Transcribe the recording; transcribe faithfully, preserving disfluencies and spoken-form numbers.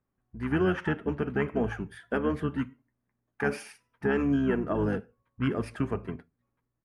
Die Villa steht unter Denkmalschutz, ebenso die Kastanienallee, wie als zu verdient.